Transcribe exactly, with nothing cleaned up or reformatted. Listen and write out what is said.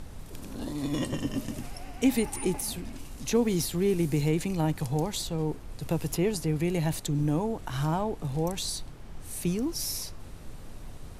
If it, it's Joey is really behaving like a horse, so the puppeteers, they really have to know how a horse feels